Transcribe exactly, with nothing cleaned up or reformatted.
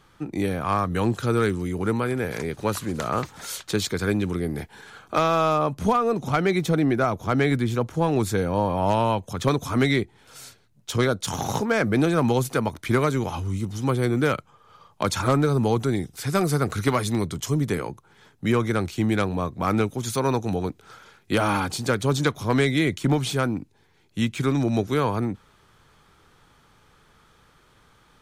예, 아, 명카 드라이브. 이거 오랜만이네. 예, 고맙습니다. 제시카 잘했는지 모르겠네. 아, 포항은 과메기철입니다. 과메기 드시러 포항 오세요. 아, 저는 과메기, 저희가 처음에 몇 년 전에 먹었을 때 막 비려가지고, 아우, 이게 무슨 맛이야 했는데, 아, 잘하는 데 가서 먹었더니 세상 세상 그렇게 맛있는 것도 처음이돼요. 미역이랑 김이랑 막 마늘, 고추 썰어 넣고 먹은, 야, 진짜, 저 진짜 과메기 김 없이 한 이 킬로그램는 못 먹고요. 한,